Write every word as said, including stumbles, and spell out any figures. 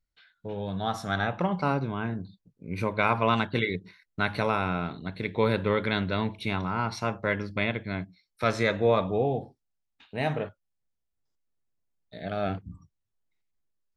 Pô, nossa, mas era aprontado demais. Jogava lá naquele, naquela, naquele corredor grandão que tinha lá, sabe, perto dos banheiros, que né, fazia gol a gol. Lembra? Era.